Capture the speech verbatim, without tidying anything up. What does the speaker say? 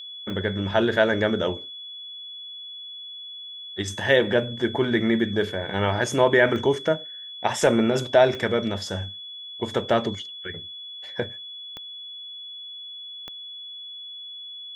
بجد المحل فعلا جامد قوي. يستحق بجد كل جنيه بيدفع. انا بحس ان هو بيعمل كفته احسن من الناس بتاع الكباب نفسها. الكفته بتاعته مش طبيعيه.